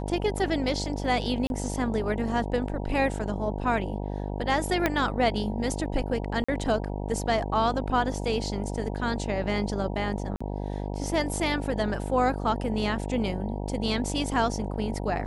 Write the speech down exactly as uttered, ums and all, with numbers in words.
Tickets of admission to that evening's assembly were to have been prepared for the whole party, but as they were not ready, Mister Pickwick undertook, despite all the protestations to the contrary of Angelo Bantam, to send Sam for them at four o'clock in the afternoon to the M C's house in Queen Square.